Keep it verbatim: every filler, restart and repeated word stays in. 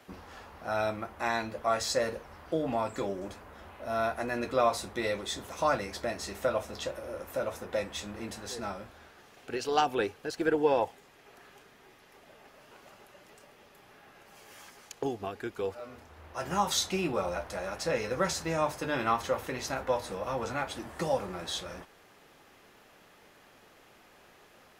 um, and I said, "Oh my God!" Uh, and then the glass of beer, which was highly expensive, fell off the ch uh, fell off the bench and into the snow. But it's lovely. Let's give it a whirl. Oh my good God! Um, I laughed ski well that day. I tell you, the rest of the afternoon after I finished that bottle, I was an absolute god on those slopes.